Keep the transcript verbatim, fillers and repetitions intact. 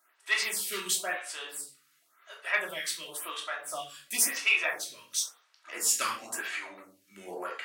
This is Phil Spencer's, head of Xbox, Phil Spencer. This is his Xbox. It's starting to feel more like